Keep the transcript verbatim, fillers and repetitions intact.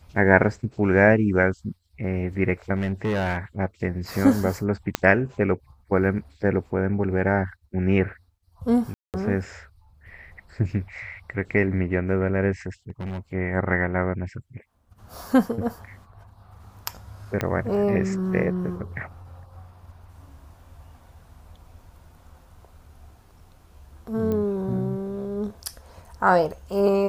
Agarras tu pulgar y vas eh, directamente a, a atención, vas al hospital, te lo pueden, te lo pueden volver a unir. Ujú. Entonces, creo que el millón de dólares este, como que regalaban eso. Pero bueno, este te Em, toca. Ujú. mm, a ver,